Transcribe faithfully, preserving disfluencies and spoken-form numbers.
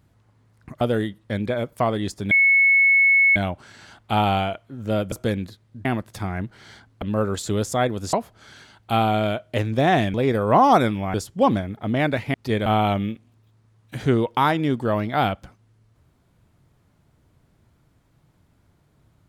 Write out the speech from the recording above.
other and uh, father used to know, uh, the husband at the time, murder suicide with himself, uh, and then later on in life, this woman Amanda Ham- did, um, who I knew growing up.